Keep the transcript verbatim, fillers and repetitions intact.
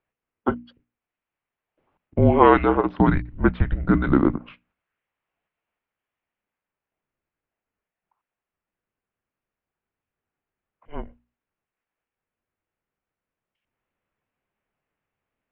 वो हाँ ना हाँ सॉरी, मैं चीटिंग करने लगा था। हम्म।